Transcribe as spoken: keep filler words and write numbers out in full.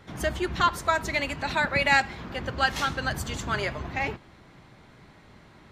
So a few pop squats are gonna get the heart rate up, get the blood pumping. Let's do twenty of them, okay?